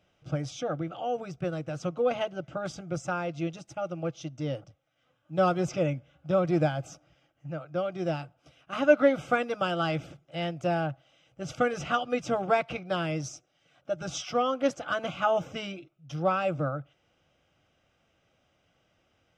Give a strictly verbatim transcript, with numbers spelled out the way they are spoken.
place. Sure, we've always been like that. So go ahead to the person beside you and just tell them what you did. No, I'm just kidding. Don't do that. No, don't do that. I have a great friend in my life, and uh, this friend has helped me to recognize that the strongest unhealthy driver